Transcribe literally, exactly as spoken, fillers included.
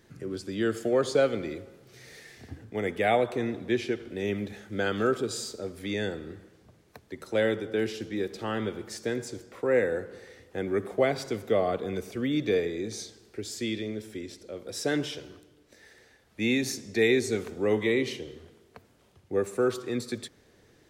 It was the year four seventy when a Gallican bishop named Mamertus of Vienne declared that there should be a time of extensive prayer and request of God in the three days preceding the Feast of Ascension. These days of rogation were first instituted